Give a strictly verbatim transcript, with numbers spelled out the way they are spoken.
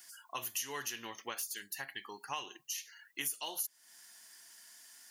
of Georgia Northwestern Technical College, is also